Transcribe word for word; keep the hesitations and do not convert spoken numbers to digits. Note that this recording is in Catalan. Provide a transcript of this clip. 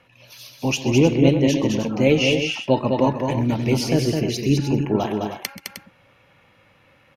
Posteriorment es converteix a poc a poc en una peça de vestir popular.